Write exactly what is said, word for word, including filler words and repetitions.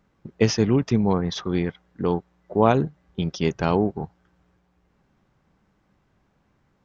Es el último en subir, lo cual inquieta a Hugo.